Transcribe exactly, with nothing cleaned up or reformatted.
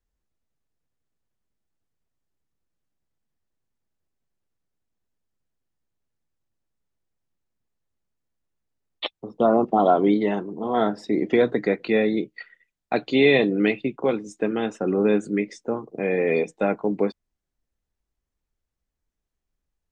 Está de maravilla, ¿no? Así, fíjate que aquí hay, aquí en México el sistema de salud es mixto, eh, está compuesto